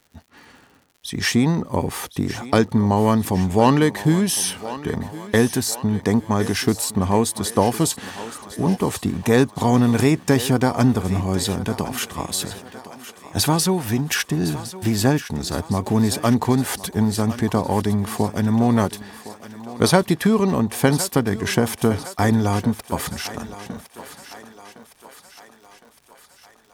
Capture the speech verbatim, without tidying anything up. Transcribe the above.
Sie schien auf die alten Mauern vom Vornlek-Hus, dem ältesten denkmalgeschützten Haus des Dorfes, und auf die gelbbraunen Reetdächer der anderen Häuser in der Dorfstraße. Es war so windstill wie selten seit Marconis Ankunft in Sankt Peter-Ording vor einem Monat, weshalb die Türen und Fenster der Geschäfte einladend offen standen.